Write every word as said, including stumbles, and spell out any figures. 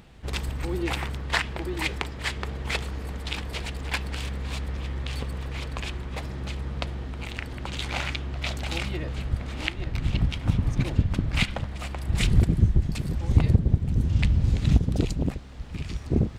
Powinien. Powinien. Powinien. Powinien. Let's go. Powinien.